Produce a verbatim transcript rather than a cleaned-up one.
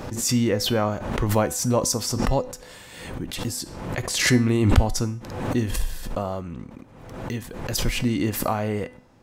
C as well provides lots of support, which is extremely important if um if especially if I